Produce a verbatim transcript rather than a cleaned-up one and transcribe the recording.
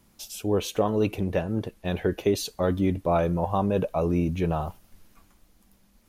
were strongly condemned and her case argued by Mohammad Ali Jinnah.